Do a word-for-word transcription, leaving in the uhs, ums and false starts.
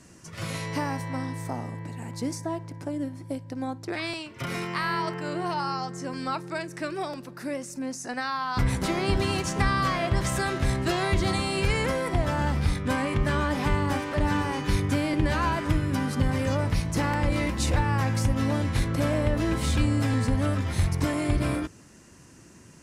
Half my fault, but I just like to play the victim. I'll drink alcohol till my friends come home for Christmas, and I'll dream each night of some version of you that I might not have, but I did not lose. Now you're tired tracks and one pair of shoes, and I'm